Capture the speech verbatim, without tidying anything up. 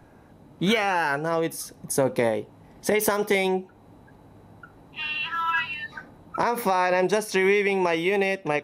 Yeah, now it's it's okay. Say something. Hey, how are you? I'm fine. I'm just reviewing my unit, my